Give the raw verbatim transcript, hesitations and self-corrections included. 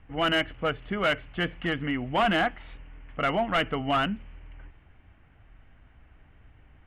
one x plus two x just gives me one x, but I won't write the one.